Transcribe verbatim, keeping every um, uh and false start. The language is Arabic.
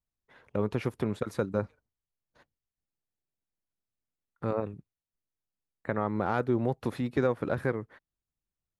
لو انت شفت المسلسل ده. آه، كانوا عم قعدوا يمطوا فيه كده وفي الاخر